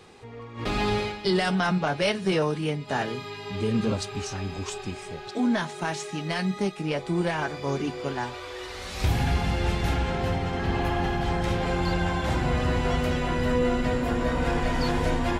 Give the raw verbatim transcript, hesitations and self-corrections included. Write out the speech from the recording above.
La mamba verde oriental. Dendrospis angustices. Una fascinante criatura arborícola.